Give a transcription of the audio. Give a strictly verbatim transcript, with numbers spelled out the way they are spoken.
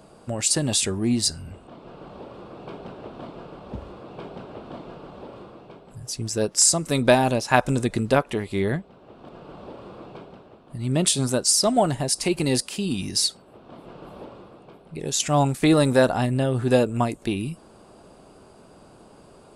more sinister reason. It seems that something bad has happened to the conductor here. And he mentions that someone has taken his keys. I get a strong feeling that I know who that might be.